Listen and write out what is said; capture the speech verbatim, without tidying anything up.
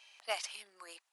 Let him weep.